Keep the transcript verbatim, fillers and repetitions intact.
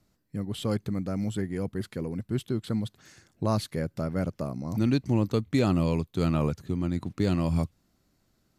jonkun soittimen tai musiikin opiskeluun, niin pystyykö semmoista laskea tai vertaamaan? No nyt mulla on toi piano ollut työn alla, että kyllä mä niinku pianoa